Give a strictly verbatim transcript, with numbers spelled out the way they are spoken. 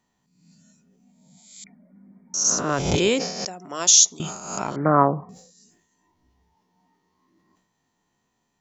Смотреть домашний канал.